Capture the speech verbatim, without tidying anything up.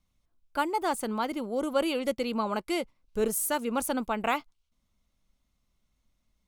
கண்ணதாசன் மாதிரி ஒரு வரி எழுதத் தெரியுமா உனக்கு? பெருசா விமர்சனம் பண்ற.